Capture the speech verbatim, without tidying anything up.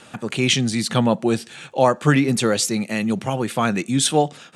applications he's come up with are pretty interesting, and you'll probably find it useful.